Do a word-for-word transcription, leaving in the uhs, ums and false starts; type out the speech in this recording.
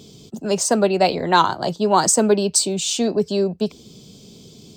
like somebody that you're not. Like you want somebody to shoot with you because